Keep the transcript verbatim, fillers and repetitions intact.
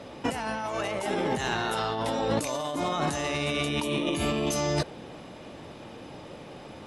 Chào em nào có hay.